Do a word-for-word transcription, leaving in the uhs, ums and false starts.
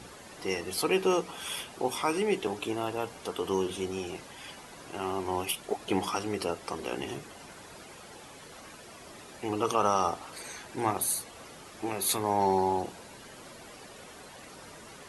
て、で、それと、初めて沖縄で会ったと同時に、あの、飛行機も初めてだったんだよね。だから、まあ、その、